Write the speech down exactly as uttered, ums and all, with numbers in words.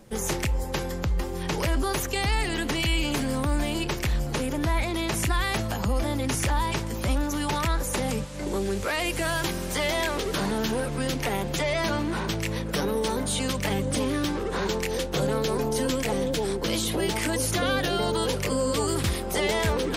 We're both scared of being lonely. We've been letting it slide by holding inside the things we want to say. When we break up, damn, gonna hurt real bad, damn. Gonna want you back, damn, but I won't do that. Wish we could start over, ooh, damn.